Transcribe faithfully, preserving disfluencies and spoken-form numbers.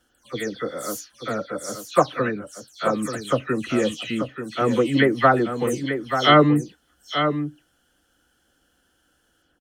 against a, a, a, a suffering, um, a suffering P S G. Um, but you make valid points. Um, um.